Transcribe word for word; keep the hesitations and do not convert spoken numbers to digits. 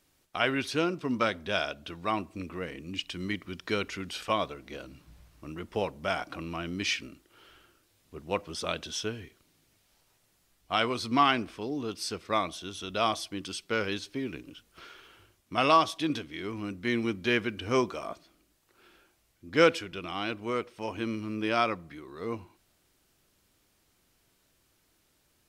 I returned from Baghdad to Rounton Grange to meet with Gertrude's father again and report back on my mission. But what was I to say? I was mindful that Sir Francis had asked me to spare his feelings. My last interview had been with David Hogarth. Gertrude and I had worked for him in the Arab Bureau.